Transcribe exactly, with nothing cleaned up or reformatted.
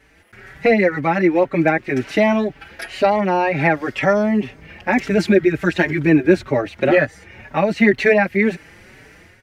Hey everybody, welcome back to the channel. Sean and I have returned. Actually, this may be the first time you've been to this course, but yes. I, I was here two and a half years